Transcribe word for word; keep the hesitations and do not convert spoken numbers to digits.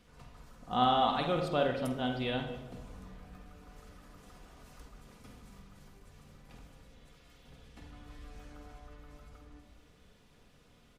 Uh, I go to Spider sometimes, yeah.